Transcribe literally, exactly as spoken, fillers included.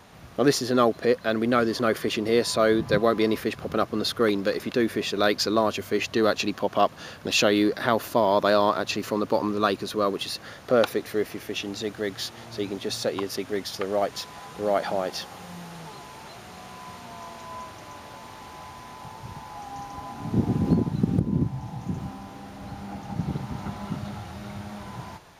Now this is an old pit and we know there's no fish in here, so there won't be any fish popping up on the screen, but if you do fish the lakes, the larger fish do actually pop up, and I show you how far they are actually from the bottom of the lake as well, which is perfect for if you're fishing zig rigs, so you can just set your zig rigs to the right, the right height.